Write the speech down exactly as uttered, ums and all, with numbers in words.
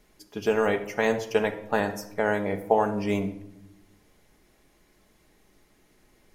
to generate transgenic plants carrying a foreign gene.